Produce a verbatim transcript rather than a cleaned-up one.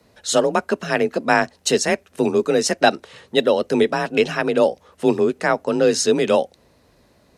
Gió Đông Bắc cấp hai đến cấp ba, trời rét, vùng núi có nơi rét đậm, nhiệt độ từ mười ba đến hai mươi độ, vùng núi cao có nơi dưới mười độ.